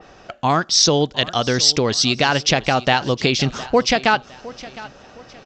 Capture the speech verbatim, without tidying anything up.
aren't sold at other stores. So you got to check out that location or check out